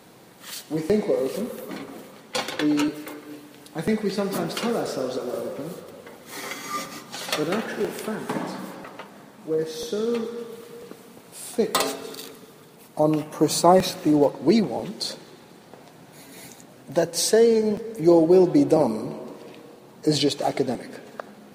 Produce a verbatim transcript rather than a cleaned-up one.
We think we're open. We, I think we sometimes tell ourselves that we're open, but in actual fact, we're so fixed on precisely what we want that saying "your will be done" is just academic.